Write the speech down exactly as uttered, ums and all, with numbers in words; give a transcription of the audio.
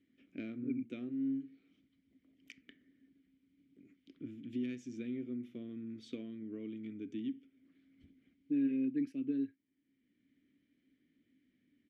Ähm, dann, wie heißt die Sängerin vom Song Rolling in the Deep? Äh, Dings Adele.